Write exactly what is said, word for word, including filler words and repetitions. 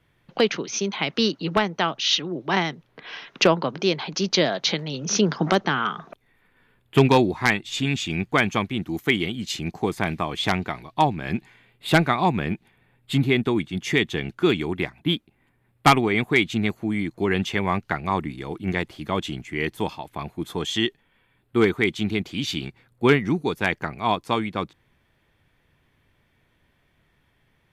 汇处新台币一万到十五万。中央广播电台记者陈琳信鸿报道。中国武汉新型冠状病毒肺炎疫情扩散到香港和澳门，香港、澳门今天都已经确诊各有两例。大陆委员会今天呼吁国人前往港澳旅游应该提高警觉，做好防护措施。陆委会今天提醒国人，如果在港澳遭遇到